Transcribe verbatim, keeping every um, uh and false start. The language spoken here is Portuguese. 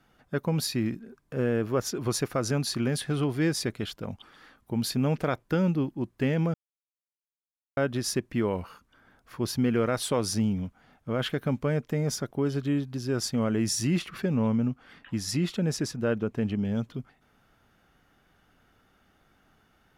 É como se é, você fazendo silêncio resolvesse a questão, como se não tratando o tema de ser pior, fosse melhorar sozinho. Eu acho que a campanha tem essa coisa de dizer assim, olha, existe o fenômeno, existe a necessidade do atendimento.